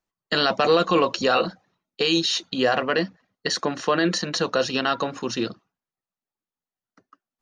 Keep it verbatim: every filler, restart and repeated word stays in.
En la parla col·loquial, eix i arbre es confonen sense ocasionar confusió.